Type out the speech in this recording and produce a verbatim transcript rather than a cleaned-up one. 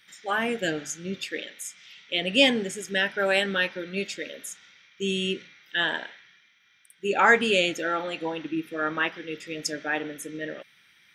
apply those nutrients. And again, this is macro and micronutrients. The, uh, the R D As are only going to be for our micronutrients or vitamins and minerals.